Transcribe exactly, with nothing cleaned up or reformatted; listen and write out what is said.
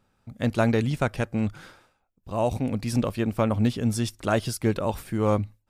entlang der Lieferketten brauchen und die sind auf jeden Fall noch nicht in Sicht. Gleiches gilt auch für